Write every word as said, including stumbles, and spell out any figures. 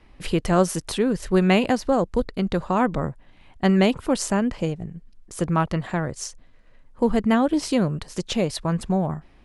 If he tells the truth, we may as well put into harbor and make for Sandhaven, said Martin Harris, who had now resumed the chase once more.